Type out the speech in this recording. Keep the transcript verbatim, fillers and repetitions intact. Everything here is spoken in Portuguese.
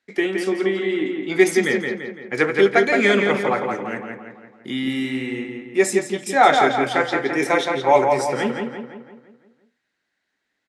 tem sobre investimento. Mas é porque ele está ganhando para falar comigo, né? E, e assim, o que, que você acha do ChatGPT? Você acha que rola disso também?